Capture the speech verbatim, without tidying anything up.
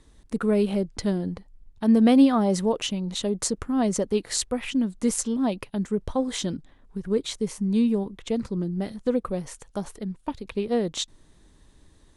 The grey head turned, and the many eyes watching showed surprise at the expression of dislike and repulsion with which this New York gentleman met the request thus emphatically urged.